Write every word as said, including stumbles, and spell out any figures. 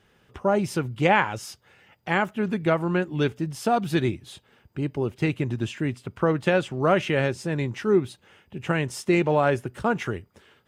price of gas after the government lifted subsidies. People have taken to the streets to protest. Russia has sent in troops to try and stabilize the country.